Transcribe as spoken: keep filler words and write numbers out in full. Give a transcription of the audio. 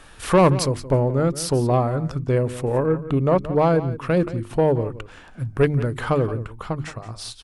Fronts of bonnets so lined, therefore, do not widen greatly forward and bring their color into contrast.